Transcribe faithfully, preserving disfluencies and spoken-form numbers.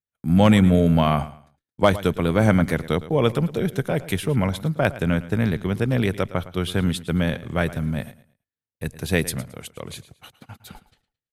moni muu maa vaihtoi paljon vähemmän kertoja puolelta, mutta yhtä kaikki suomalaiset on päättänyt, että neljäkymmentäneljä tapahtui se, mistä me väitämme, että seitsemäntoista olisi tapahtunut.